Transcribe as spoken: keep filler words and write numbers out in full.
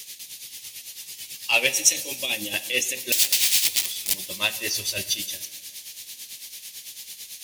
A veces se acompaña este plato como tomates o salchichas.